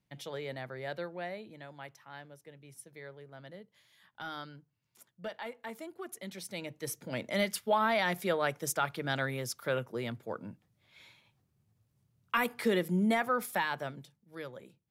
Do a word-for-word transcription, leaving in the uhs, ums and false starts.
financially and every other way. You know, my time was going to be severely limited. Um, but I, I think what's interesting at this point, and it's why I feel like this documentary is critically important, I could have never fathomed, really,